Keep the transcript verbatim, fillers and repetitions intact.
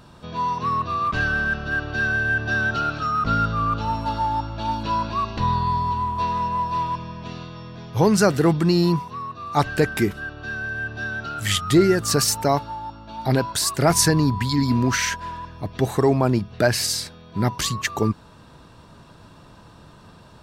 Honza Drobný a Teky. Vždy je cesta, aneb ztracený bílý muž a pochroumaný pes napříč kon.